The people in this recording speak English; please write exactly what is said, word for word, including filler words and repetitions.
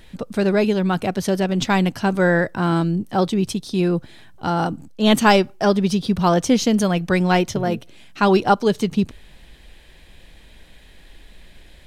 For the regular Muck episodes, I've been trying to cover um, L G B T Q, uh, anti-L G B T Q politicians and like bring light to like how we uplifted people.